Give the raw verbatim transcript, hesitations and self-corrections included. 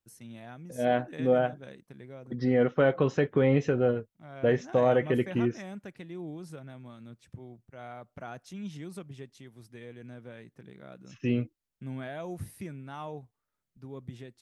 assim, é a missão É, não dele, né, é? velho, tá O ligado? dinheiro foi a consequência da, da É, não, é história que uma ele quis. ferramenta que ele usa, né, mano? Tipo, pra, pra atingir os objetivos dele, né, velho, tá ligado? Sim. Não é o final do objetivo.